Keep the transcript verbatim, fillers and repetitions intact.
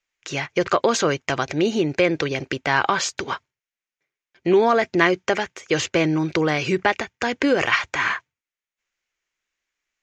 merkkiä, jotka osoittavat, mihin pentujen pitää astua. Nuolet näyttävät, jos pennun tulee hypätä tai pyörähtää.